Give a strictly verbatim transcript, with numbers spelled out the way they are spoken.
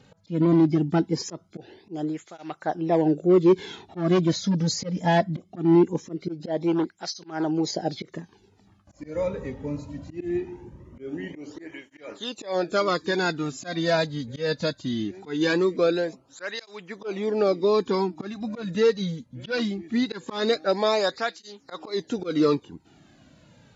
noon nder balɗe sappo nani fama ka lawan gooje hoorejo suudu séria de konni o fonti jaade men Assoumana Moussa Arjika. Ce rôle est constitué de huit dossiers de viol. Kite on tawa kena do sariyaji jeetati ko yanugol sariya wujjugol yurno goto ko liɓugol deeɗi joyi piiɗe fa neɗɗo maya tati kako ittugol yonki.